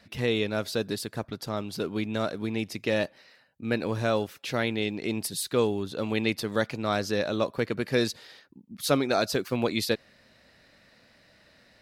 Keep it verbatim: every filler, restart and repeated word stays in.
key, and I've said this a couple of times, that we know, we need to get mental health training into schools, and we need to recognise it a lot quicker, because something that I took from what you said